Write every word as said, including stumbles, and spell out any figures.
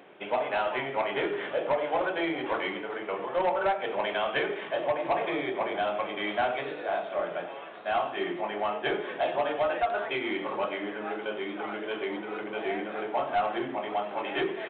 twenty now, two, twenty-two, and twenty-one of the two, twenty-two, thirty-two, go over the back, and twenty now, two, and twenty, twenty-two, twenty now, twenty-two, now get it, uh, sorry, but now, two, twenty-one, two, and twenty-one, and up the two, twenty-one, two, twenty-one, two, twenty-one, two, twenty-one, two, twenty-one, now, two, twenty-one, twenty-two.